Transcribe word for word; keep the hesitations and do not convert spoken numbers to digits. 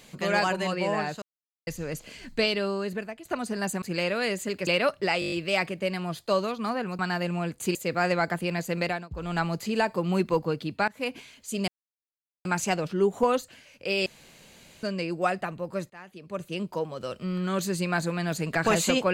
en lugar del bolso. Eso es. Pero es verdad que estamos en la semana mochilero, es el que la idea que tenemos todos, ¿no? Del semana del mochilero se va de vacaciones en verano con una mochila, con muy poco equipaje, sin demasiados lujos, eh, donde igual tampoco está cien por ciento cómodo. No sé si más o menos encaja pues eso sí. con